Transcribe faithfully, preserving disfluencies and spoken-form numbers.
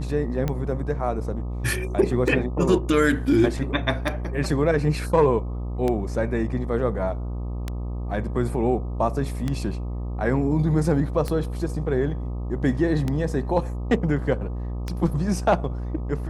já, já envolvido na vida errada, sabe? Aí chegou a gente e Tudo falou. torto. Aí chegou, ele chegou na gente e falou, ô, sai daí que a gente vai jogar. Aí depois ele falou, ô, passa as fichas. Aí um, um dos meus amigos passou as fichas assim pra ele. Eu peguei as minhas e saí correndo, cara. Tipo, bizarro. Eu fui